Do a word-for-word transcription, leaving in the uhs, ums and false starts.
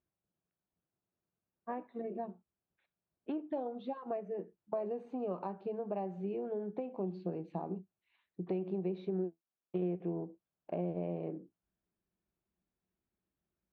Ai, que legal. Então, já, mas, mas assim, ó, aqui no Brasil não tem condições, sabe? Tu tem que investir muito dinheiro, é,